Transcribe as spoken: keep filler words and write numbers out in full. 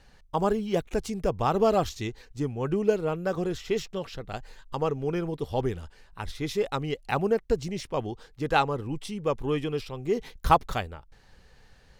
আমার এই একটা চিন্তা বারবার আসছে যে মডিউলার রান্নাঘরের শেষ নকশাটা আমার মনের মতো হবে না আর শেষে আমি এমন একটা জিনিস পাবো যেটা আমার রুচি বা প্রয়োজনের সঙ্গে খাপ খায় না।